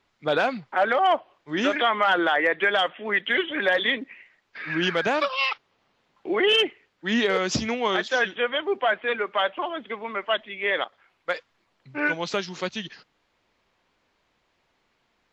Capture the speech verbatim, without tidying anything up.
Madame? Allô? Oui? J'entends mal, là. Il y a de la fouilletuse sur la ligne. Oui, madame? Oui? Oui, euh, sinon... Euh, Attends, si... je vais vous passer le patron parce que vous me fatiguez, là. Bah, comment ça, je vous fatigue?